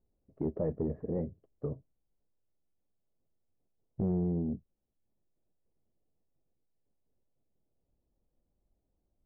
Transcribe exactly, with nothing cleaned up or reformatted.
っていうタイプですよね、きっと。うん。